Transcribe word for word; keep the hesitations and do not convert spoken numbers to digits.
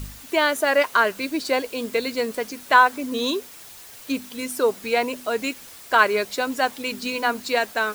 तें आसा रे आर्टिफिशियल इंटेलिजन्साची तांक न्ही? कितली सोंपी आनी अदीक कार्यक्षम जातली जीण आमची आतां.